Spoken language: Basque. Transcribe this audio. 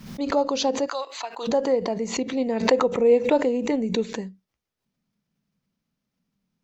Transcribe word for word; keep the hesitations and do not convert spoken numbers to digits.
Akademikoak osatzeko fakultate eta diziplina arteko proiektuak egiten dituzte.